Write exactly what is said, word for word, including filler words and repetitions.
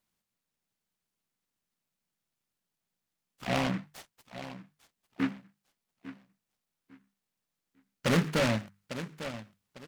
طب انت طب انت